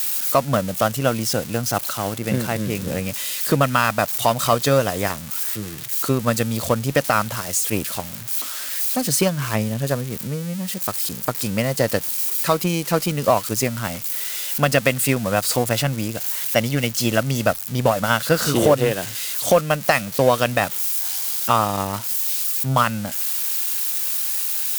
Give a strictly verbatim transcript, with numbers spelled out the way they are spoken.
ก็เหมือนเหมือนตอนที่เรารีเสิร์ชเรื่องซับเขาที่เป็นค่ายเพลงหรืออะไรเงี้ยคือมันมาแบบพร้อม culture หลายอย่างคือมันจะมีคนที่ไปตามถ่ายสตรีทของน่าจะเซี่ยงไฮ้นะถ้าจำไม่ผิดไม่ไม่น่าใช่ปักกิ่งปักกิ่งไม่แน่ใจแต่เท่าที่เท่าที่นึกออกคือเซี่ยงไฮ้มันจะเป็นฟีลเหมือนแบบโซแฟชั่นวีคอะแต่นี่อยู่ในจีนแล้วมีแบบมีบ่อยมากก็คือคนคนมันแต่งตัวกันแบบอ่ามันอะ